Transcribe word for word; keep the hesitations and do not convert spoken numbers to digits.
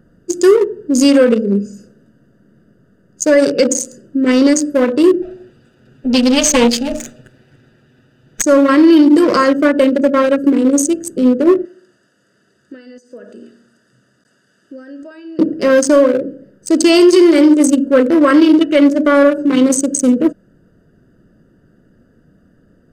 to zero degrees. So it's minus forty degrees Celsius. So one into alpha ten to the power of minus six into minus forty. one point, uh, so, so change in length is equal to one into ten to the power of minus six into